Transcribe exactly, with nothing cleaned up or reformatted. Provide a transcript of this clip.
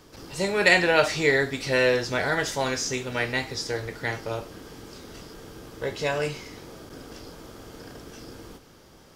I think I'm going to end it off here because my arm is falling asleep and my neck is starting to cramp up. Right, Callie?